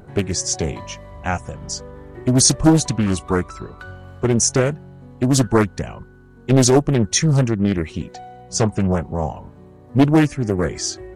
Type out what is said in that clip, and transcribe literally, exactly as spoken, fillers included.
biggest stage, Athens. It was supposed to be his breakthrough, but instead, it was a breakdown. In his opening two hundred meter heat, something went wrong. Midway through the race,